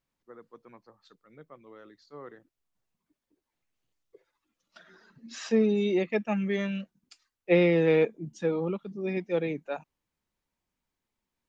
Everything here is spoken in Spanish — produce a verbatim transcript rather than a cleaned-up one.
que después tú no te vas a sorprender cuando veas la historia. Sí, es que también, eh, según lo que tú dijiste ahorita,